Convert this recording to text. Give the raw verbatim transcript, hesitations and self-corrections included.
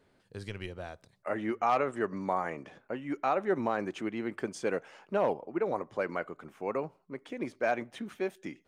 is going to be a bad thing. Are you out of your mind? Are you out of your mind that you would even consider? No, we don't want to play Michael Conforto. McKinney's batting two fifty.